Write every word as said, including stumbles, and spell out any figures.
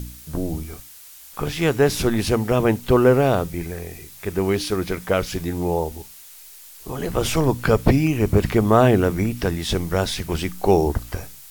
buio. Così adesso gli sembrava intollerabile che dovessero cercarsi di nuovo. Voleva solo capire perché mai la vita gli sembrasse così corta.